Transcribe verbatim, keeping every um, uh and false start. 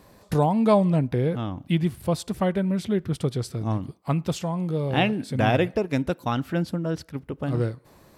Strong గా ఉందంటే ఇది ఫస్ట్ ఫైవ్ టెన్ మినిట్స్ లో ఈ ట్విస్ట్ వచ్చేస్తుంది. అంత స్ట్రాంగ్. అండ్ డైరెక్టర్ కి ఎంత కాన్ఫిడెన్స్ ఉండాలి స్క్రిప్ట్ పైన.